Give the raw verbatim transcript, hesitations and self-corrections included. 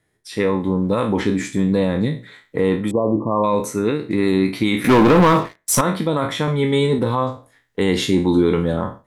şey olduğunda, boşa düştüğünde yani e, güzel bir kahvaltı e, keyifli olur ama sanki ben akşam yemeğini daha e, şey buluyorum ya.